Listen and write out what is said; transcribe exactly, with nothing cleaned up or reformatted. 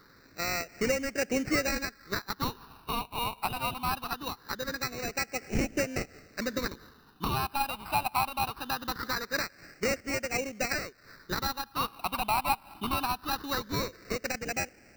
Kilometre තුන්සිය ගානක් අපි අලරෝල මාර්ග හදුවා. අද වෙනකන් ඒවා එකක් එකක් වෙන්නේ එම්බතුමනි. මේ ආකාර විශාල කාර්යභාර සදාදපත් කාලේ කර දේශීයට අවුරුදු දහයයි ලබාගත්තු අපිට භාගයක් මිලියන හත්සිය අසූවයි ගියේ. ඒකට අපි ලබා